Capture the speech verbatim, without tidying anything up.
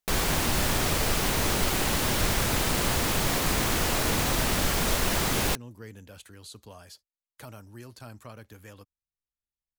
Grade industrial supplies. Count on real-time product availability.